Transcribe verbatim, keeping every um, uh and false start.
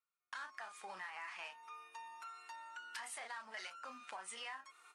आपका फोन आया है। अस्सलामुअलैकुम फौजिया,